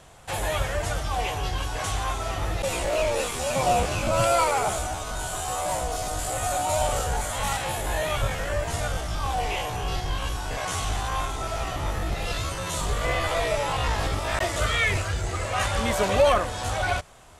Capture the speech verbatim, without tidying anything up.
Need some water.